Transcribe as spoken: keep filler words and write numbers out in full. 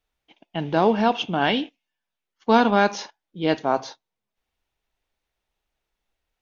En do helpst my: foarward, hearward.